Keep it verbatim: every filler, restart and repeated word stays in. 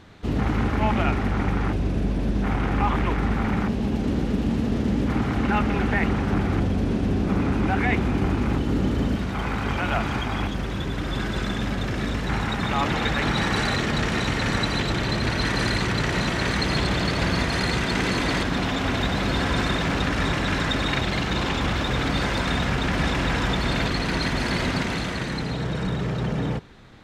Vorwärts. Achtung. Nase rechts. Nach rechts. Schneller. Nase rechts.